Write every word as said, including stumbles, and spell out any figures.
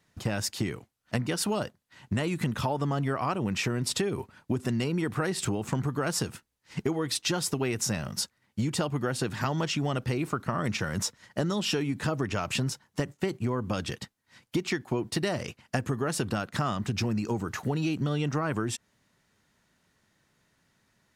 Q. And guess what? Now you can call them on your auto insurance too with the Name Your Price tool from Progressive. It works just the way it sounds. You tell Progressive how much you want to pay for car insurance, and they'll show you coverage options that fit your budget. Get your quote today at Progressive dot com to join the over twenty-eight million drivers.